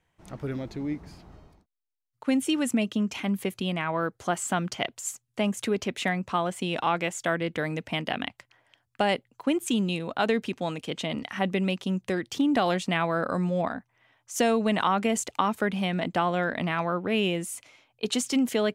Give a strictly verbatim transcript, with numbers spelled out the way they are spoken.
I put in my two weeks. Quincy was making ten fifty an hour plus some tips, thanks to a tip-sharing policy August started during the pandemic. But Quincy knew other people in the kitchen had been making thirteen dollars an hour or more. So when August offered him a dollar an hour raise, it just didn't feel like